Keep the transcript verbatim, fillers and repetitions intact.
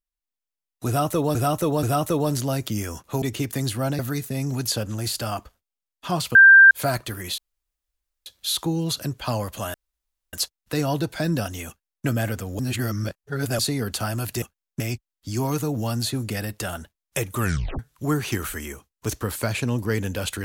Without the one, without the one, without the ones like you, who to keep things running, everything would suddenly stop. Hospitals, factories, schools, and power plants, they all depend on you. No matter the one you're a matter of that or time of day, you're the ones who get it done. At Grainger, we're here for you with professional-grade industrial